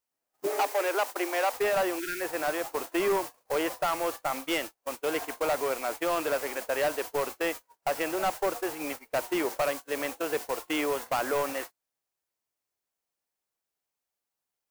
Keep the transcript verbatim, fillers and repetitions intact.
a poner la primera piedra de un gran escenario deportivo. Hoy estamos también con todo el equipo de la Gobernación, de la Secretaría del Deporte, haciendo un aporte significativo para implementos deportivos, balones,